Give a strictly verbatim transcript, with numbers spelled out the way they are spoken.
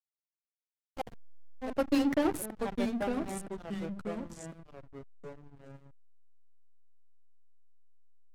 Um pouquinho cansada. Um pouquinho cansada. Um pouquinho cansada.